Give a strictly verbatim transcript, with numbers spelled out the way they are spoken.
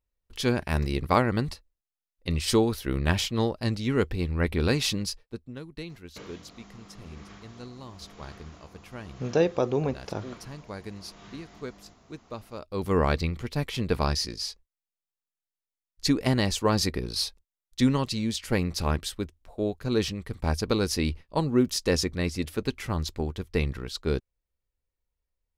and the environment, ensure through national and European regulations that no dangerous goods be contained in the last wagon of a train, Дай подумать and that так. all tank wagons be equipped with buffer overriding protection devices. To N S Reisigers, do not use train types with poor collision compatibility on routes designated for the transport of dangerous goods.